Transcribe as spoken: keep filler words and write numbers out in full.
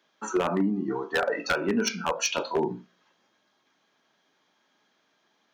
Flaminio, der italienischen Hauptstadt Rom.